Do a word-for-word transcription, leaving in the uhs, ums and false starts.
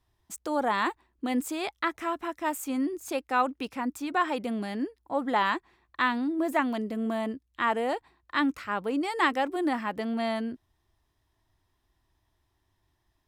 स्ट'रआ मोनसे आखा फाखासिन चेकआउट बिखान्थि बाहायदोंमोन अब्ला आं मोजां मोनदोंमोन आरो आं थाबैनो नागारबोनो हादोंमोन।